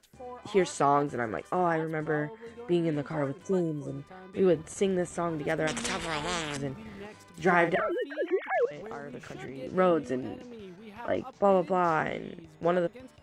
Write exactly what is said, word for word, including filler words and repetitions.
hear songs and I'm like, oh, I remember being in the car with James and we would sing this song together at the top of our lungs and drive down our the country roads and like blah blah blah. And one of the